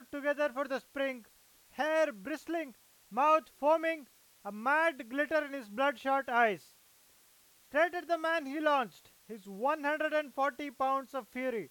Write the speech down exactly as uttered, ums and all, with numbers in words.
together for the spring, hair bristling, mouth foaming, a mad glitter in his bloodshot eyes. Straight at the man he launched his one hundred forty pounds of fury.